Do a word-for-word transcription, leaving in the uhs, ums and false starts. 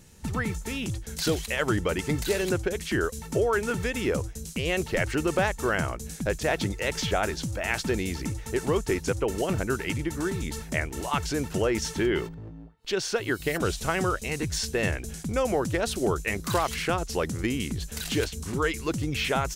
three feet, so everybody can get in the picture or in the video and capture the background. Attaching X-Shot is fast and easy. It rotates up to one hundred eighty degrees and locks in place too. Just set your camera's timer and extend. No more guesswork and crop shots like these. Just great looking shots